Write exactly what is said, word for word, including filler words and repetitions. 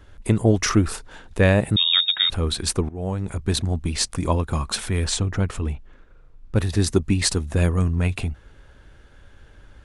In all truth, there in the Lactos is the roaring, abysmal beast the oligarchs fear so dreadfully, but it is the beast of their own making.